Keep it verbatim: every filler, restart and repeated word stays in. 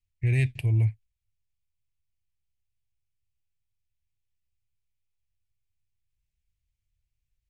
يا ريت والله.